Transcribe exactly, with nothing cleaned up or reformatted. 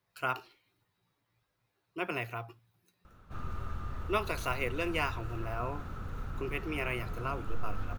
ครับ ไม่เป็นไรครับ นอกจากสาเหตุเรื่องยาของผมแล้ว คุณเพชรมีอะไรอยากจะเล่าอีกหรือเปล่าครับ?